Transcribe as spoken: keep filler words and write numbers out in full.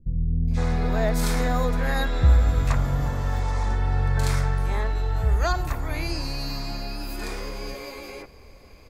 where children can run free.